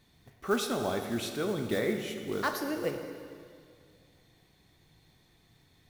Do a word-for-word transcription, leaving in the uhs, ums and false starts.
Personal life, you're still engaged with. Absolutely.